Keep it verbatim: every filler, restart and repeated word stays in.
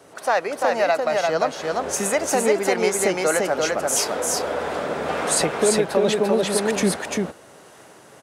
Kutay Bey'i tanıyarak, tanıyarak başlayalım. başlayalım. Sizleri tanıyabilir miyiz sektörle tanışmanız? Sektörle tanışmamız küçük küçük.